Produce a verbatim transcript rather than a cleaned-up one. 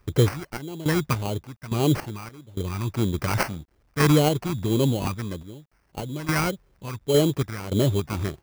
مرکزی اناملائی پہاڑ کی تمام شمالی ڈھلوانوں کی نکاسی پیریار کی دونوں معاون ندیوں ادمنیار اور پویم کٹیار میں ہوتی ہیں۔